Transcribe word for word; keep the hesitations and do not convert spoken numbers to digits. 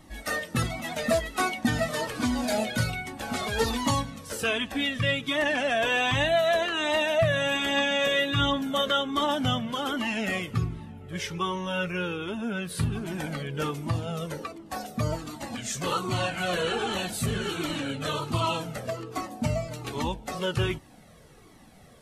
Serpil de gel aman aman aman ey, düşmanlar ölsün aman, düşmanlar ölsün aman. Hopla da